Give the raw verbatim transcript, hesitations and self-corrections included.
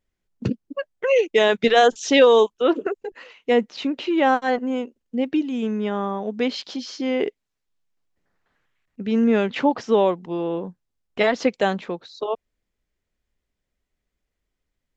Yani biraz şey oldu. Ya çünkü yani ne bileyim ya o beş kişi bilmiyorum çok zor bu. Gerçekten çok zor.